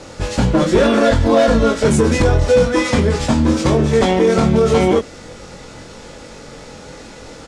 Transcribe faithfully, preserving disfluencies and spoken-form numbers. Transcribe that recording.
También recuerdo que ese día te dije, lo que quiera puedes